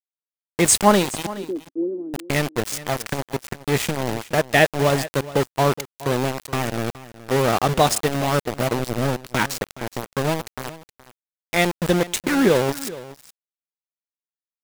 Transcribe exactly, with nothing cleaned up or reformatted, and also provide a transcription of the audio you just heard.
It's funny. It's funny. Campus, that kind of traditional. That that was the folk art for a long time, or a, a busted marble. That was an old classic for a long time. And the materials